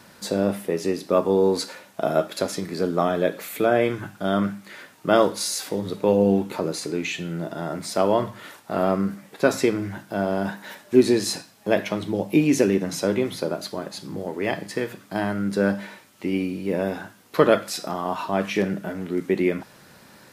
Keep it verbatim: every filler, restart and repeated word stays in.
Fizzes, bubbles, uh, potassium gives a lilac flame, um, melts, forms a ball, colour solution, uh, and so on. Um, potassium uh, loses electrons more easily than sodium, so that's why it's more reactive, and uh, the uh, products are hydrogen and rubidium.